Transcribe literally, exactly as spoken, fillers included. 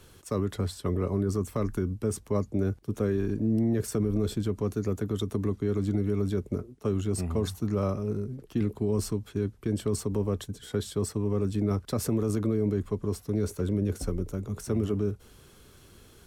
Cały czas ciągle. On jest otwarty, bezpłatny. Tutaj nie chcemy wnosić opłaty, dlatego że to blokuje rodziny wielodzietne. To już jest mhm. koszt dla kilku osób, jak pięcioosobowa czy sześcioosobowa rodzina. Czasem rezygnują, bo ich po prostu nie stać. My nie chcemy tego. Chcemy, żeby